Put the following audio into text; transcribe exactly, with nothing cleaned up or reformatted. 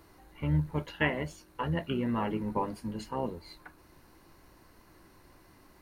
Hängen Porträts aller ehemaligen Bonzen des Hauses.